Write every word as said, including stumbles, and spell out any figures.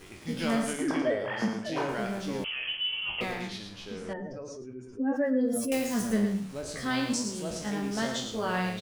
You know, geographical relationship. Whoever lives here has been kind to me, and I'm much obliged.